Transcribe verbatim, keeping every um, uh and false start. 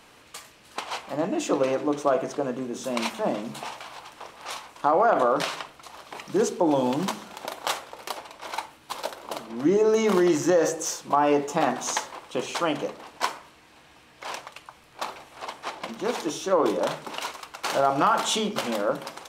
And initially it looks like it's going to do the same thing. However, this balloon really resists my attempts to shrink it. And just to show you that I'm not cheating here,